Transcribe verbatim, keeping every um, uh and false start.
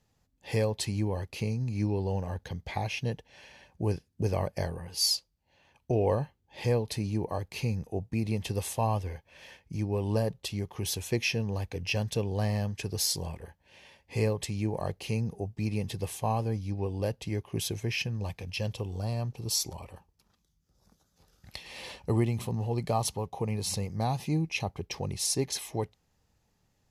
Hail to you, our King. You alone are compassionate with, with our errors. Or, hail to you, our King, obedient to the Father. You were led to your crucifixion like a gentle lamb to the slaughter. Hail to you, our King, obedient to the Father. You were led to your crucifixion like a gentle lamb to the slaughter. A reading from the Holy Gospel according to Saint Matthew, chapter twenty-six,